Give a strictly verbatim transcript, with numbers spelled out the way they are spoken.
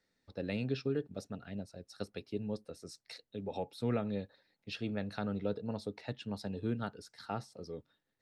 auch der Länge geschuldet, was man einerseits respektieren muss, dass es k- überhaupt so lange geschrieben werden kann und die Leute immer noch so catchen und noch seine Höhen hat, ist krass. Also